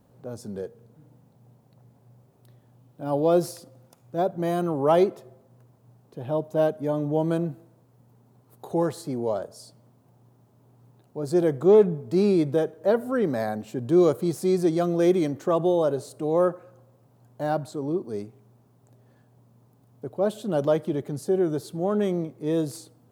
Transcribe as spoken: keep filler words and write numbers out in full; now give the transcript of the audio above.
doesn't it? Now, was that man right to help that young woman? Of course he was. Was it a good deed that every man should do if he sees a young lady in trouble at a store? Absolutely. The question I'd like you to consider this morning is,